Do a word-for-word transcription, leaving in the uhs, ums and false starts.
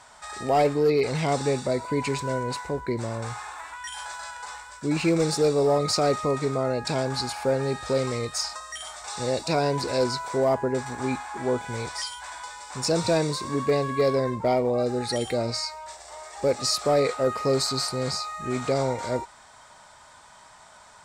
widely inhabited by creatures known as Pokemon. We humans live alongside Pokemon at times as friendly playmates, and at times as cooperative workmates. And sometimes we band together and battle others like us. But despite our closeness, we don't ever